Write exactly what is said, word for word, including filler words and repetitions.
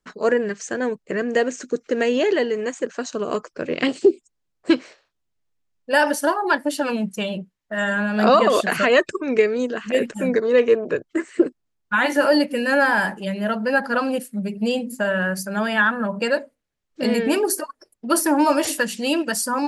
حوار النفسنة والكلام ده، بس كنت ميالة للناس الفشلة اكتر يعني. لا بصراحة هما الفشل ممتعين، آه، انا ما اه، انكرش بصراحة. حياتهم جميلة، حياتهم جدا. جميلة جدا. عايزة اقولك ان انا يعني ربنا كرمني في باتنين في ثانوية عامة وكده. الاتنين مستوى، بص هما مش فاشلين بس هم